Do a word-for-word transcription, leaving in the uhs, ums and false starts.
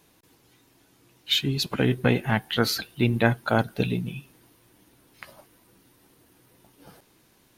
She is played by actress Linda Cardellini.